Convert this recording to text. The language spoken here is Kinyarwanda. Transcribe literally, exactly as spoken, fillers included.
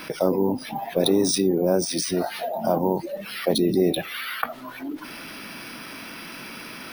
abo barezi bazize abo barerera